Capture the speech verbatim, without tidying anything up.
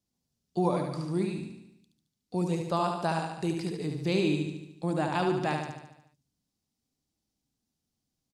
or agree, or they thought that they could evade, or that I would back